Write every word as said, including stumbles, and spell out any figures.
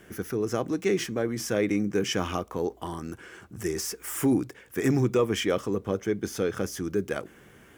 fulfill his obligation by reciting the shahakol on this food.